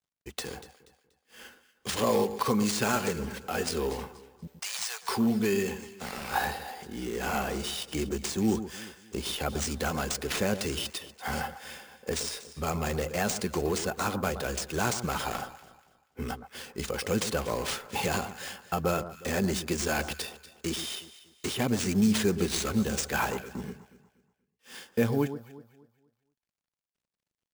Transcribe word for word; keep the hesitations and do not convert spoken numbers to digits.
Bitte. Frau Kommissarin, also, diese Kugel... Ja, ich gebe zu, ich habe sie damals gefertigt. Es war meine erste große Arbeit als Glasmacher. Ich war stolz darauf, ja, aber ehrlich gesagt, ich, ich habe sie nie für besonders gehalten. Er holt...